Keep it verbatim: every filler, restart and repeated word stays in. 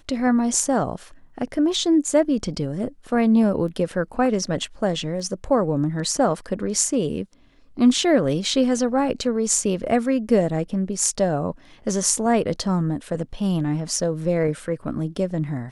to her myself. I commissioned Zebby to do it, for I knew it would give her quite as much pleasure as the poor woman herself could receive, and surely she has a right to receive every good I can bestow, as a slight atonement for the pain I have so very frequently given her.